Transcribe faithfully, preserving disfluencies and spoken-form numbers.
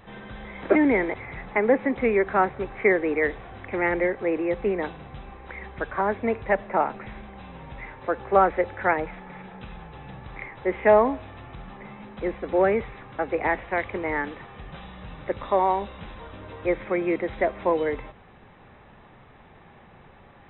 Tune in and listen to your cosmic cheerleader, Commander Lady Athena, for cosmic pep talks for Closet Christs. The show is the voice of the Ashtar Command. The call is for you to step forward.